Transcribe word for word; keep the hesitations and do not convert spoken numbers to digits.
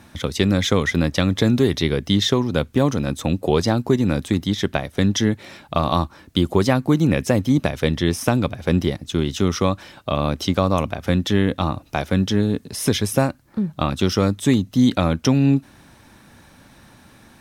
首先呢，首尔市呢将针对这个低收入的标准呢，从国家规定的最低是百分之呃啊，比国家规定的再低百分之三个百分点，就也就是说呃提高到了百分之啊百分之四十三，嗯啊，就是说最低呃中。